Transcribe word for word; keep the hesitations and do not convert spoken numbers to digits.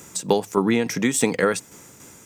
responsible for reintroducing Aristotle's